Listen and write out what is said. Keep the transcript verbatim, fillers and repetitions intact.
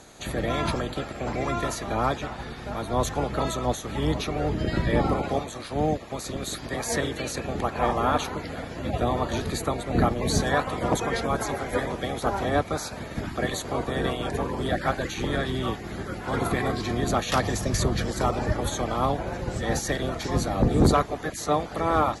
Diferente, uma equipe com boa intensidade, mas nós colocamos o nosso ritmo, é, propomos o jogo, conseguimos vencer e vencer com um placar elástico. Então acredito que estamos no caminho certo, vamos continuar desenvolvendo bem os atletas para eles poderem evoluir a cada dia e quando o Fernando Diniz achar que eles têm que ser utilizados no profissional, é, serem utilizados e usar a competição para